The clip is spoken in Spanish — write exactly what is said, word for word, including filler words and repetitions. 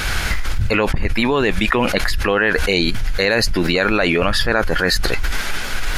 El objetivo de Beacon Explorer A era estudiar la ionosfera terrestre.